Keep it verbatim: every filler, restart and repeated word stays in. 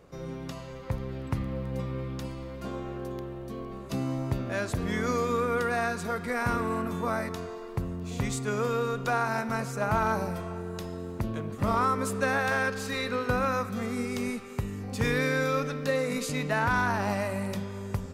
As pure as her gown of white, she stood by my side and promised that she'd love me till the day she died.